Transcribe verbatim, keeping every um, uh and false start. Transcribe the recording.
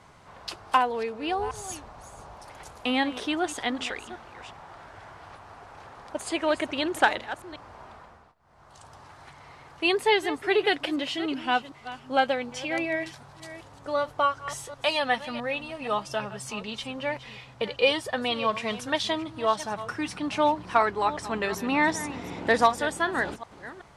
alloy wheels, and keyless entry. Let's take a look at the inside. The inside is in pretty good condition. You have leather interior, glove box, A M F M radio. You also have a C D changer. It is a manual transmission. You also have cruise control, powered locks, windows, mirrors. There's also a sunroof.